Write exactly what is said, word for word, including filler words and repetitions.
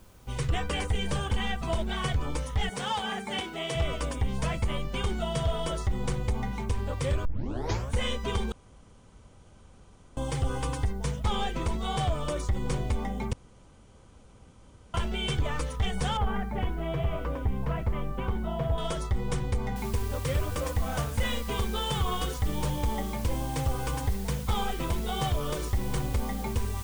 Nem preciso refogado, é só acender. Vai sentir o gosto. Eu quero sentir o gosto. Olha o gosto. Família, é só acender. Vai sentir o gosto. Eu quero provar. Sente o gosto. Olha o gosto.